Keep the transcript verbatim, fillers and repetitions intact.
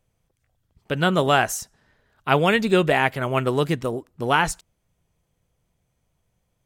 But nonetheless, I wanted to go back and I wanted to look at the the last